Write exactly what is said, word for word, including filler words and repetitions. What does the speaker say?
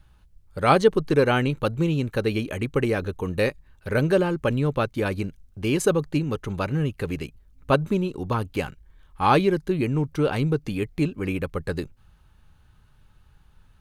ராஜபுத்திர ராணி பத்மினியின் கதையை அடிப்படையாகக் கொண்ட ரங்கலால் பந்யோபாத்யாயின் தேசபக்தி மற்றும் வர்ணனைக் கவிதை பத்மினி உபாக்யான் ஆயிரத்து எண்ணூற்று ஐம்பத்து எட்டில் வெளியிடப்பட்டது.